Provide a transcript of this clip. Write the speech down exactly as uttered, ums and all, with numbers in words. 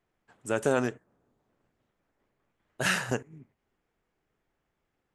Zaten hani